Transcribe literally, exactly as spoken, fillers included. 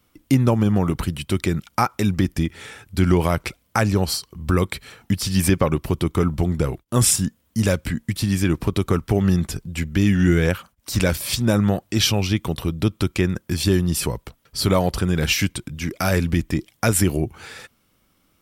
énormément le prix du token A L B T de l'oracle Alliance Block utilisé par le protocole BongDAO. Ainsi, il a pu utiliser le protocole pour mint du B U E R qu'il a finalement échangé contre d'autres tokens via Uniswap. Cela a entraîné la chute du A L B T à zéro